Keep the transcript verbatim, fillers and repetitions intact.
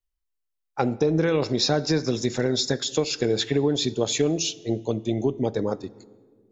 Entendre els missatges dels diferents textos que descriuen situacions en contingut matemàtic.